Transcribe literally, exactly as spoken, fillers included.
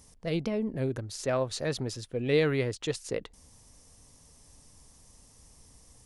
They don't know themselves, as Missus Valeria has just said.